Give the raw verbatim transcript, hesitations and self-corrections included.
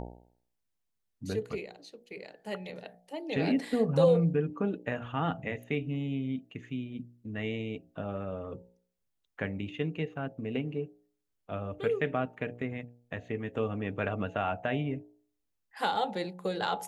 बिल्कुल। शुक्रिया शुक्रिया, धन्यवाद चलिए धन्यवाद। तो तो हम बिल्कुल अ, हाँ ऐसे ही किसी नए कंडीशन के साथ मिलेंगे, अ, फिर हम्म, से बात करते हैं। ऐसे में तो हमें बड़ा मजा आता ही है। हाँ बिल्कुल, आप